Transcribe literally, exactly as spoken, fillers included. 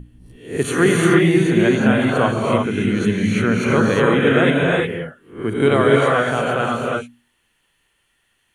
It's free for use, and many times it's often cheaper than using insurance copay or even Medicare. With good R X outside